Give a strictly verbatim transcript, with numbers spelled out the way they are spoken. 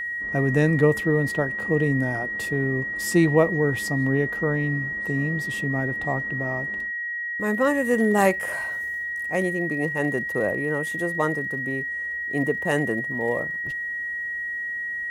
I would then go through and start coding that to see what were some reoccurring themes that she might have talked about. My mother didn't like anything being handed to her, you know, she just wanted to be independent more.